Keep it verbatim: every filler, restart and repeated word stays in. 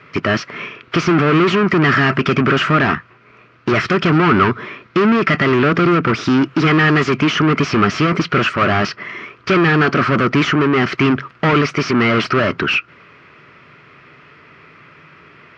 και συμβολίζουν την αγάπη και την προσφορά. Γι' αυτό και μόνο είναι η καταλληλότερη εποχή για να αναζητήσουμε τη σημασία της προσφοράς και να ανατροφοδοτήσουμε με αυτήν όλες τις ημέρες του έτους.